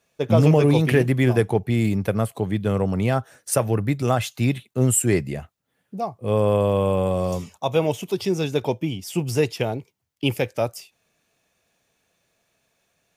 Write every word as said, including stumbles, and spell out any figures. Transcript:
numărul incredibil da. de copii internați COVID în România s-a vorbit la știri în Suedia. Da. Uh... Avem o sută cincizeci de copii sub zece ani infectați.